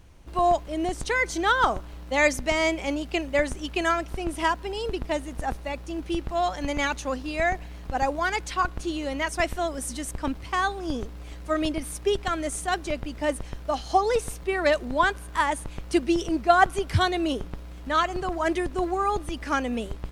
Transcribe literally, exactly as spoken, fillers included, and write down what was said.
People in this church know there's been an econ- there's economic things happening because it's affecting people in the natural here. But I want to talk to you, and that's why I feel it was just compelling for me to speak on this subject, because the Holy Spirit wants us to be in God's economy, not in the under the world's economy.